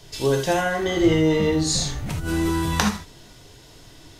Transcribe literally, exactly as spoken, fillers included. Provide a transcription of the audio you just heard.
What time it is?